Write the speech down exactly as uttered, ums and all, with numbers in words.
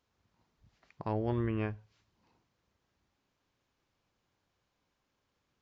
а он меня